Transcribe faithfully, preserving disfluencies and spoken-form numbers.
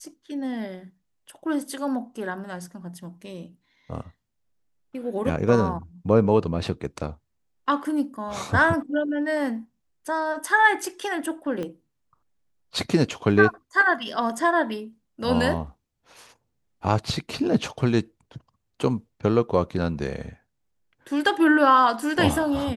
치킨을 초콜릿 찍어 먹기, 라면 아이스크림 같이 먹기. 어. 이거 야, 어렵다. 이거는 뭘 먹어도 맛이 없겠다. 아, 그니까. 나는 그러면은, 짜, 차라리 치킨을 초콜릿. 치킨에 차, 초콜릿? 차라리, 어, 차라리. 너는? 어. 아, 치킨에 초콜릿 좀 별로일 것 같긴 한데. 둘 다 별로야. 둘 다 어, 이상해.